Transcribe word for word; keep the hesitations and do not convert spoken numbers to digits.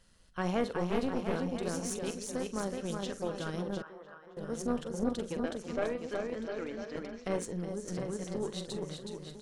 I had already begun to suspect that my friendship for Diana was not altogether as in wisdom was thought to.